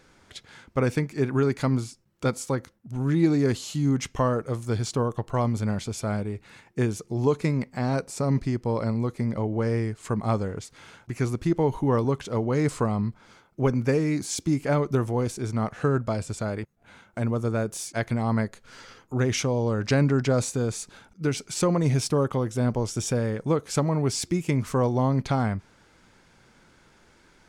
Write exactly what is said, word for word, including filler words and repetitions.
But I think it really comes, that's like really a huge part of the historical problems in our society, is looking at some people and looking away from others. Because the people who are looked away from, when they speak out, their voice is not heard by society. And whether that's economic, racial, or gender justice, there's so many historical examples to say, look, someone was speaking for a long time.